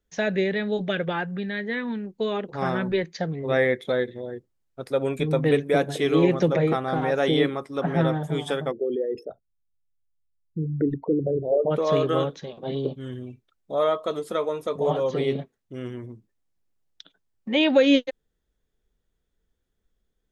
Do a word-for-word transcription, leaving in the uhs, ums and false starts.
पैसा दे रहे हैं वो बर्बाद भी ना जाए उनको, और खाना हाँ, भी अच्छा मिल जाए। Right right right. मतलब उनकी तबीयत भी बिल्कुल भाई, अच्छी रहो, ये तो मतलब भाई खाना, मेरा काफी। ये मतलब हाँ मेरा हाँ फ्यूचर हाँ, का गोल है ऐसा। बिल्कुल भाई, और तो बहुत सही और बहुत सही भाई। हम्म हम्म। और आपका दूसरा कौन सा गोल, बहुत और ये सही है। हम्म हम्म हम्म। नहीं वही